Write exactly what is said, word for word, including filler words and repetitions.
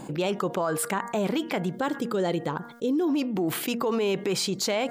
Wielkopolska è ricca di particolarità e nomi buffi come pescicè,